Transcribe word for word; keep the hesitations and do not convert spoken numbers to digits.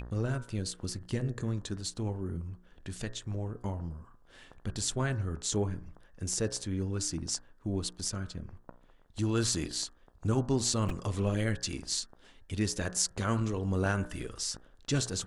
Melanthius was again going to the storeroom to fetch more armor, but the swineherd saw him and said to Ulysses, who was beside him, "Ulysses, noble son of Laertes, it is that scoundrel Melanthius, just as